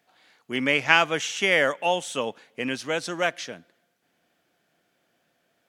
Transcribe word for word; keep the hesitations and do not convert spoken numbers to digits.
we may have a share also in his resurrection.